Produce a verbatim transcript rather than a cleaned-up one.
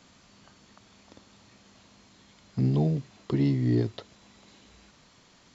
ну привет